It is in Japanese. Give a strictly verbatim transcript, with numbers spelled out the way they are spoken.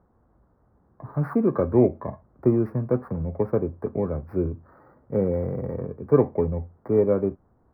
走るかどうかっていう選択肢も残されておらず、えー、トロッコに乗っけられ